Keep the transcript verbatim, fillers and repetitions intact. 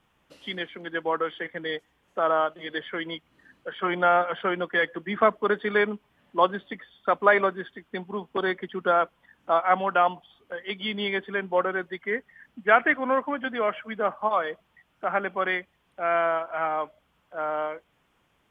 চীনের সঙ্গে যে বর্ডার সেখানে তারা নিজেদের সৈনিক সৈনা সৈন্যকে একটু বিফ আপ করেছিলেন, লজিস্টিক্স সাপ্লাই লজিস্টিক্স ইমপ্রুভ করে কিছুটা অ্যামো ডাম্পস এগিয়ে নিয়ে গেছিলেন বর্ডারের দিকে, যাতে কোনো রকমের যদি অসুবিধা হয় তাহলে পরে